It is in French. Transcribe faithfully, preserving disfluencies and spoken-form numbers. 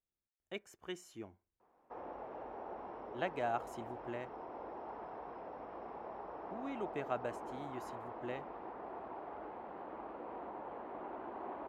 Expression. La gare, s'il vous plaît. Où est l'Opéra Bastille, s'il vous plaît?